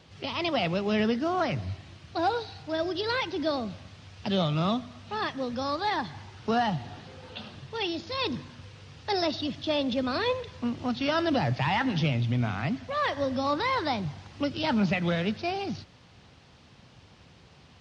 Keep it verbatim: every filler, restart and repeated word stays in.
Yeah, anyway, where, where are we going? Well, where would you like to go? I don't know. Right, we'll go there. Where? Where you said. Unless you've changed your mind. What's he on about? I haven't changed my mind. Right, we'll go there then. But you haven't said where it is.